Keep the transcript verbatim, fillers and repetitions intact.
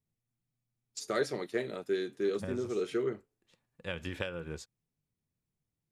Stakkels amerikanere, det, det er også ja, lige nede på deres show, jo. Ja, de fatter det.